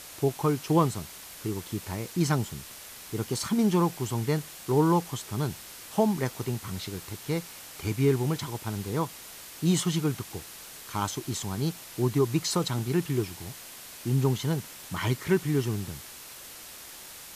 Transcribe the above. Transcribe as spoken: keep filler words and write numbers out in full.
보컬 조원선, 그리고 기타의 이상순, 이렇게 삼 인조로 구성된 롤러코스터는 홈 레코딩 방식을 택해 데뷔 앨범을 작업하는데요. 이 소식을 듣고 가수 이승환이 오디오 믹서 장비를 빌려주고 윤종신은 마이크를 빌려주는 등